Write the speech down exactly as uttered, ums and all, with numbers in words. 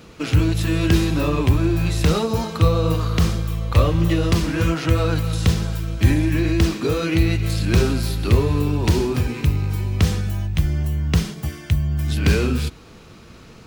Жители на выселках камнем лежать или гореть звездой. Звезд